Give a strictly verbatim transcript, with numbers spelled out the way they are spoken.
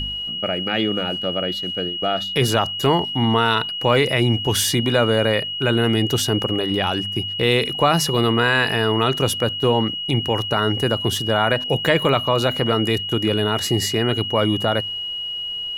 avrai mai un alto, avrai sempre dei bassi. Esatto, ma poi è impossibile avere l'allenamento sempre negli alti, e qua secondo me è un altro aspetto importante da considerare. Ok, quella cosa che abbiamo detto di allenarsi insieme che può aiutare